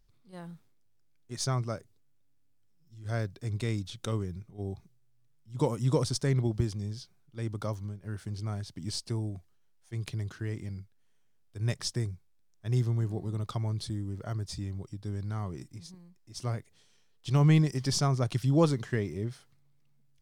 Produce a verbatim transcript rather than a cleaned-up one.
Yeah. It sounds like you had Engage going, or you got you got a sustainable business, Labour government, everything's nice, but you're still thinking and creating the next thing. And even with what we're going to come on to with Amity and what you're doing now, it, it's mm-hmm. it's like, do you know what I mean? It, it just sounds like if you wasn't creative,